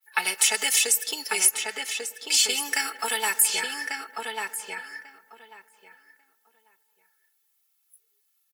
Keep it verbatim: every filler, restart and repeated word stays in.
Ale przede wszystkim to jest przede wszystkim księga o relacjach. Księga o relacjach.